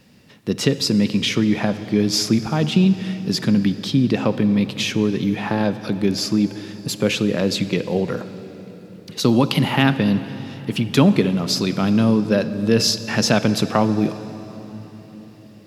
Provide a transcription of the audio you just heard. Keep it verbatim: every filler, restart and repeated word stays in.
The tips in making sure you have good sleep hygiene is going to be key to helping make sure that you have a good sleep, especially as you get older. So what can happen if you don't get enough sleep? I know that this has happened to probably